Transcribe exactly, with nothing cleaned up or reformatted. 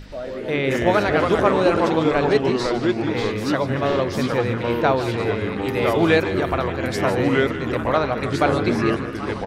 Eh, juega en la Cartuja nueve de la noche contra el Betis. Eh, se ha confirmado la ausencia de Militao y de, y de Güler ya para lo que resta de, de temporada, la principal noticia.